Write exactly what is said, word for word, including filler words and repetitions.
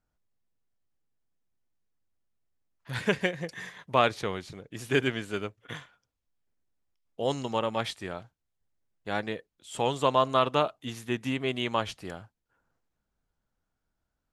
Barça maçını. İzledim izledim. On numara maçtı ya. Yani son zamanlarda izlediğim en iyi maçtı ya.